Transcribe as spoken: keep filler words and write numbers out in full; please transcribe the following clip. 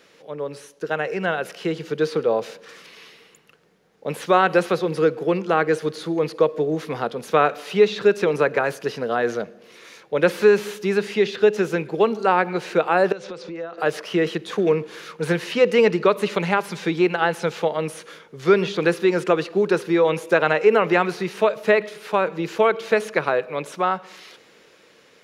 und uns daran erinnern als Kirche für Düsseldorf. Und zwar das, was unsere Grundlage ist, wozu uns Gott berufen hat. Und zwar vier Schritte unserer geistlichen Reise. Und das ist, diese vier Schritte sind Grundlagen für all das, was wir als Kirche tun. Und es sind vier Dinge, die Gott sich von Herzen für jeden Einzelnen von uns wünscht. Und deswegen ist es, glaube ich, gut, dass wir uns daran erinnern. Und wir haben es wie folgt festgehalten. Und zwar